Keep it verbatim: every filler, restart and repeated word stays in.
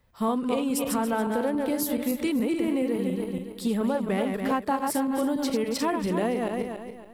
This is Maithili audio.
हम एहि स्थानांतरण के स्वीकृति नहीं देने रही कि हमर बैंक खाता संग कोनो छेड़छाड़ भेलै।